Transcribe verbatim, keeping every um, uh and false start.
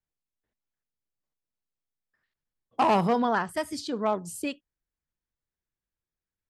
Ó, vamos lá. Você assistiu Round Six?